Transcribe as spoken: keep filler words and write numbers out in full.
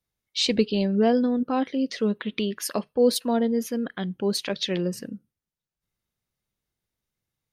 She became well known partly through her critiques of postmodernism and poststructuralism.